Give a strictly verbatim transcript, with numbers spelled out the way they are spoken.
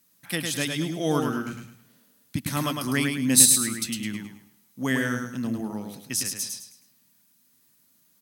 package that you ordered become a great mystery to you. Where in the world is it?